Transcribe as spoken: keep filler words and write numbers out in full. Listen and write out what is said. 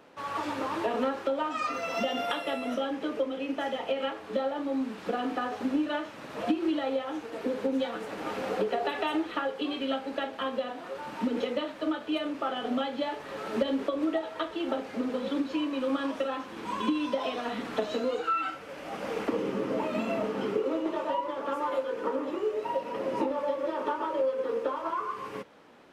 karena telah dan akan membantu pemerintah daerah dalam memberantas miras di wilayah hukumnya. Dikatakan hal ini dilakukan agar mencegah kematian para remaja dan pemuda akibat mengkonsumsi minuman keras di daerah tersebut.